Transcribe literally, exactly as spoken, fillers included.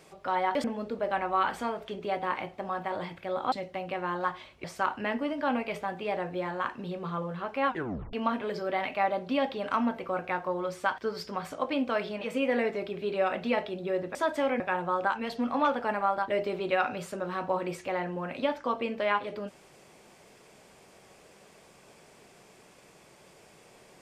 Ja jos mun Tube-kanavaa saatatkin tietää, että mä oon tällä hetkellä nytten keväällä, jossa mä en kuitenkaan oikeastaan tiedä vielä, mihin mä haluan hakea. Mahdollisuuden käydä Diakin ammattikorkeakoulussa tutustumassa opintoihin, ja siitä löytyykin video Diakin YouTube. Saat seurannut kanavalta. Myös mun omalta kanavalta löytyy video, missä mä vähän pohdiskelen mun jatko-opintoja ja tunt